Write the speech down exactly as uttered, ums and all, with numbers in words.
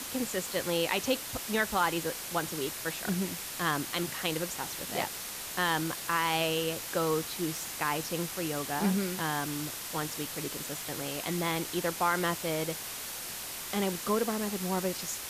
consistently. I take New York Pilates once a week for sure. Mm-hmm. Um, I'm kind of obsessed with it. Yeah. Um, I go to Skyting for yoga mm-hmm. um, once a week pretty consistently. And then either Bar Method, and I would go to Bar Method more, but it's just